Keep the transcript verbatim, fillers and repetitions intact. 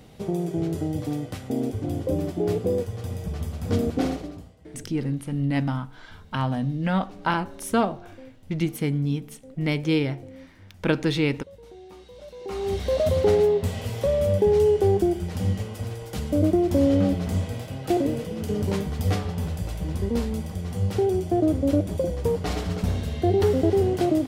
Skýrence nemá, ale no a co? Vždyť se nic neděje, protože je to